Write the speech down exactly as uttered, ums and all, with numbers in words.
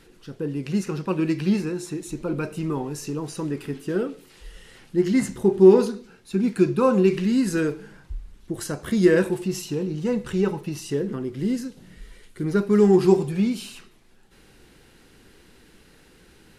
j'appelle l'Église, quand je parle de l'Église, hein, ce n'est pas le bâtiment, hein, c'est l'ensemble des chrétiens. L'Église propose celui que donne l'Église pour sa prière officielle. Il y a une prière officielle dans l'Église que nous appelons aujourd'hui